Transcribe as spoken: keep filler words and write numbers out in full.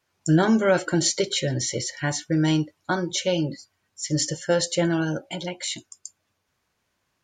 The number of constituencies has remained unchanged since the first general election.